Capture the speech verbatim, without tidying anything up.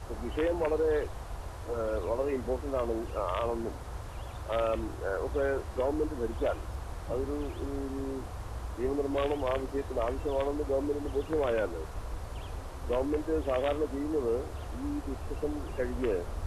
വിഷയം വളരെ വളരെ ഇമ്പോർട്ടൻ്റ് ആണ് ആണെന്നും ഒക്കെ ഗവൺമെൻറ് ധരിച്ചാൽ അതൊരു നിയമനിർമ്മാണം ആ വിഷയത്തിൽ ആവശ്യമാണെന്ന് ഗവൺമെൻറ്റിന് ബോധ്യമായാൽ ഗവൺമെൻറ് സാധാരണ ചെയ്യുന്നത് ഈ ഡിസ്കഷൻ കഴിഞ്ഞ്